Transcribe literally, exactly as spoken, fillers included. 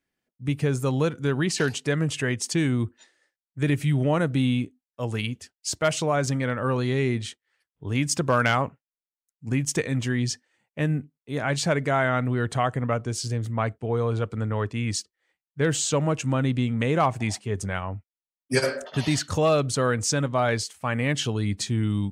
because the lit- the research demonstrates too that if you want to be elite, specializing at an early age leads to burnout, leads to injuries. And yeah, I just had a guy on, we were talking about this. His name's Mike Boyle. He's up in the Northeast. There's so much money being made off of these kids now. Yeah. That these clubs are incentivized financially to